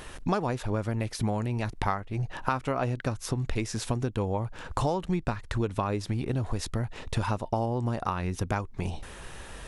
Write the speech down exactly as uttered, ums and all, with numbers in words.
My wife, however, next morning at parting, after I had got some paces from the door, called me back to advise me in a whisper to have all my eyes about me.